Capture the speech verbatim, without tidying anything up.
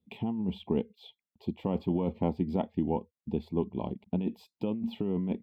camera script to try to work out exactly what this looked like. And it's done through a mix